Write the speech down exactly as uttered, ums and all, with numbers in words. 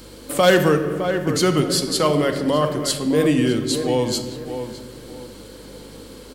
Favourite favourite exhibits at Salamaker Markets for many years was